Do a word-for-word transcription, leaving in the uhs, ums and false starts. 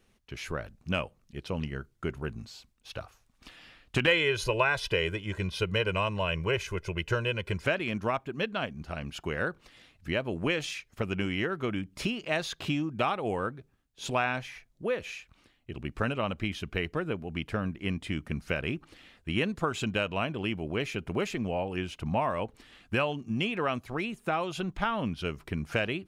to shred. No, it's only your good riddance stuff. Today is the last day that you can submit an online wish, which will be turned into confetti and dropped at midnight in Times Square. If you have a wish for the new year, go to tsq.org slash wish. It'll be printed on a piece of paper that will be turned into confetti. The in-person deadline to leave a wish at the wishing wall is tomorrow. They'll need around three thousand pounds of confetti